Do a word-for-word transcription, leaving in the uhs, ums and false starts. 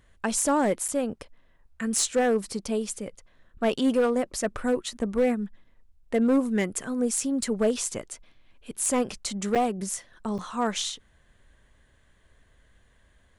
I saw it sink, and strove to taste it. My eager lips approached the brim. The movement only seemed to waste it. It sank to dregs, all harsh